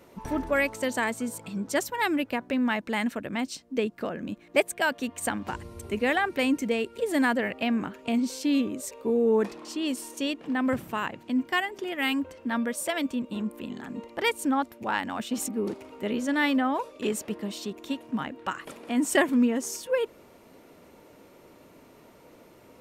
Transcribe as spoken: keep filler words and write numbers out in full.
Food for exercises, and just when I'm recapping my plan for the match, they call me. Let's go kick some butt. The girl I'm playing today is another Emma, and she's good. She is seed number five and currently ranked number seventeen in Finland. But that's not why I know she's good. The reason I know is because she kicked my butt and served me a sweet